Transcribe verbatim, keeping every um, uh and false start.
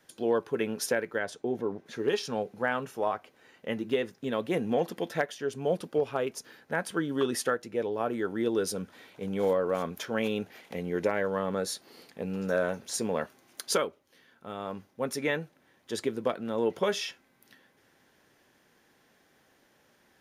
explore putting static grass over traditional ground flock, and to give, you know, again, multiple textures, multiple heights. That's where you really start to get a lot of your realism in your um, terrain and your dioramas and uh, similar. So, um, once again, just give the button a little push.